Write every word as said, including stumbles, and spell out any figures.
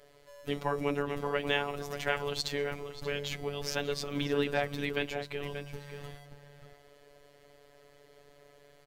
The important one to remember right now is the Traveler's Tomb, which will send us immediately back to the Adventurers Guild.